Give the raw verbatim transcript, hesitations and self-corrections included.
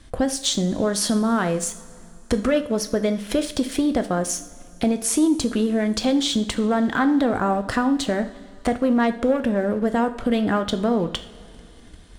question or surmise. The brig was within fifty feet of us, and it seemed to be her intention to run under our counter that we might board her without putting out a boat.